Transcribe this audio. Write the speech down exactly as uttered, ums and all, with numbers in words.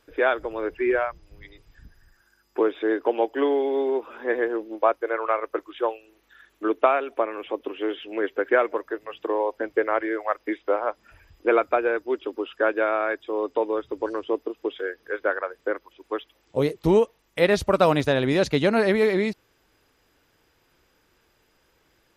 especial, como decía, muy, pues eh, como club eh, va a tener una repercusión brutal. Para nosotros es muy especial porque es nuestro centenario y un artista de la talla de Pucho, pues que haya hecho todo esto por nosotros, pues eh, es de agradecer, por supuesto. Oye, tú eres protagonista en el vídeo, es que yo no he, he visto